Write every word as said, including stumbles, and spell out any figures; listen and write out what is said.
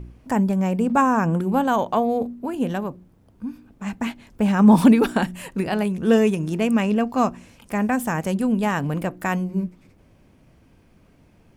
กันยังไงได้บ้างหรือว่าเราเอาอุ้ยเห็นแล้วแบบไปไปไปหาหมอดีกว่าหรืออะไรเลยอย่างนี้ได้ไหมแล้วก็การรักษาจะยุ่งยากเหมือนกับการ